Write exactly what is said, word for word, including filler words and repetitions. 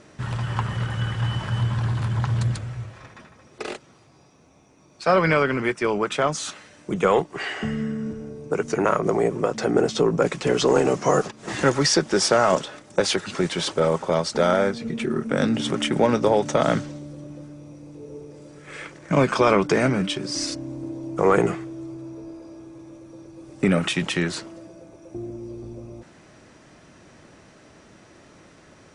So how do we know they're going to be at the old witch house? We don't. But if they're not, then we have about ten minutes till Rebecca tears Elena apart. And if we sit this out, Lester completes her spell, Klaus dies, you get your revenge, is what you wanted the whole time. The only collateral damage is... Elena. You know what you'd choose.